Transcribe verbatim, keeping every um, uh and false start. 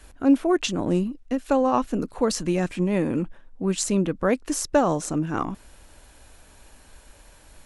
Unfortunately, it fell off in the course of the afternoon, which seemed to break the spell somehow.